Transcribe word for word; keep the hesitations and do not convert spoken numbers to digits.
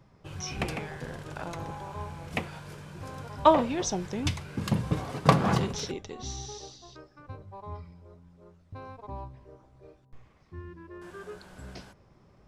Here. Oh. Oh, here's something. Let's see this.